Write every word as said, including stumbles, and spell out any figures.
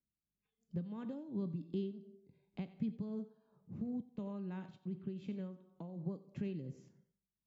The model will be aimed at people who tow large recreational or work trailers.